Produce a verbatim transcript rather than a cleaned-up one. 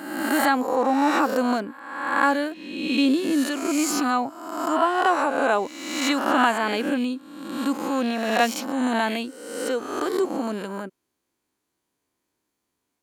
गोजाम खरंआव हाबदोंमोन आरो बेनि इन्जुरफोरनि सिङाव गोबां दावहाफोराव जिउ खोमाजानायफोरनि दुखुनि मोन्दांथिखौ नुनानै जोबोद दुखु मोनदोंमोन।